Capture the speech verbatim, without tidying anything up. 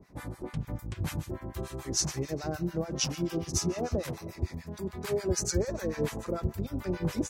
E se ne vanno a giro insieme tutte le sere fra bimbe in